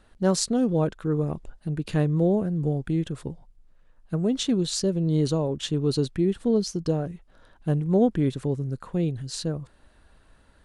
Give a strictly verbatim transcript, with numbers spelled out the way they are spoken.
Now Snow White grew up and became more and more beautiful, and when she was seven years old she was as beautiful as the day, and more beautiful than the Queen herself.